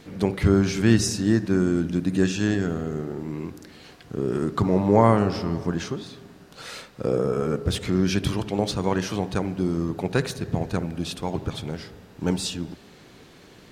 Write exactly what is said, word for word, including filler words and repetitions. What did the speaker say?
Donc euh, je vais essayer de, de dégager euh, euh, comment moi je vois les choses. Euh, parce que j'ai toujours tendance à voir les choses en termes de contexte et pas en termes d'histoire ou de personnage. Même si...